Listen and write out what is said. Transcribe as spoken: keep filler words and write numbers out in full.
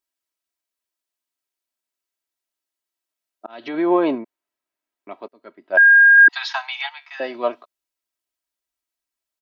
Ah, yo vivo en Guanajuato capital. Entonces San Miguel me queda igual.